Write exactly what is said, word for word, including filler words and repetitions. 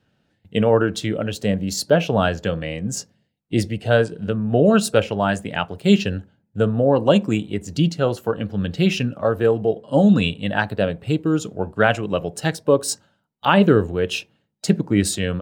in order to understand these specialized domains is because the more specialized the application, the more likely its details for implementation are available only in academic papers or graduate-level textbooks, either of which typically assume